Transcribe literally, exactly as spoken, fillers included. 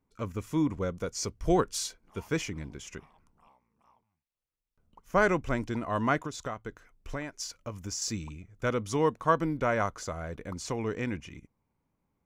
of the food web that supports the fishing industry. Phytoplankton are microscopic plants of the sea that absorb carbon dioxide and solar energy.